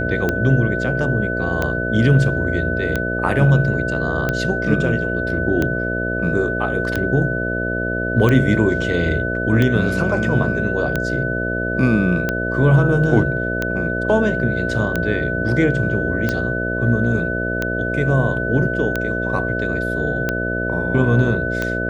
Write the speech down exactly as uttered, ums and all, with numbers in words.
내가 운동그룹이 짧다 보니까 이름 잘 모르겠는데 아령 같은 거 있잖아. 십오 킬로그램짜리 정도 들고 음. 그 아령 들고 머리 위로 이렇게 올리면서 삼각형 만드는 거 알지? 음. 그걸 하면은 오. 음. 처음에는 그게 괜찮은데 무게를 점점 올리잖아? 그러면은 어깨가 오른쪽 어깨가 확 아플 때가 있어. 어. 그러면은